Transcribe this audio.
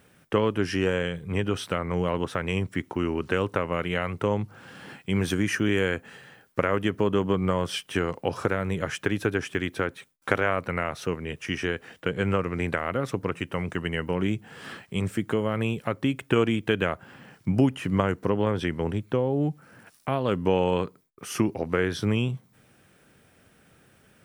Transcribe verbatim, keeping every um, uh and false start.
to, že nedostanú alebo sa neinfikujú delta variantom, im zvyšuje pravdepodobnosť ochrany až tridsať až štyridsať krát násobne. Čiže to je enormný náraz oproti tomu, keby neboli infikovaní. A tí, ktorí teda buď majú problém s imunitou, alebo sú obézni,